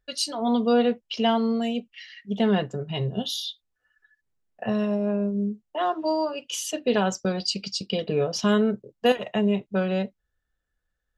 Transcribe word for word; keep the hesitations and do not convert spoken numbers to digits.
için onu böyle planlayıp gidemedim henüz. Ee, Yani bu ikisi biraz böyle çekici geliyor. Sen de hani böyle